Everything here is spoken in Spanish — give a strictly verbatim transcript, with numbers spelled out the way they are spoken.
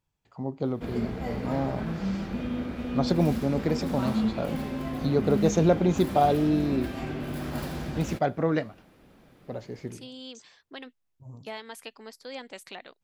Como que lo que uno, no sé, como que uno crece con eso, ¿sabes? Y yo creo que ese es la principal, el principal problema, por así decirlo. Sí, bueno, y además que como estudiantes, claro.